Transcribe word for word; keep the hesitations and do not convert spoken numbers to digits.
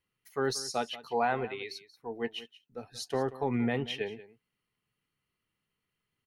first such calamities for which the historical mention